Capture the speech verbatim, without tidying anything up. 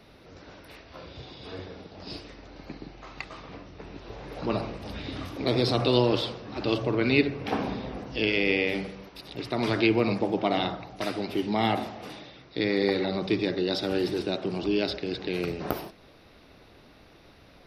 Bueno, gracias a todos, a todos por venir. Eh, estamos aquí, bueno, un poco para, para confirmar eh, la noticia que ya sabéis desde hace unos días, que es que